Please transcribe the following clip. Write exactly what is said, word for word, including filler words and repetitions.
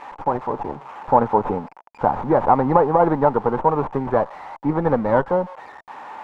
twenty fourteen. twenty fourteen. Yes, I mean, you might you might have been younger, but it's one of those things that, even in America,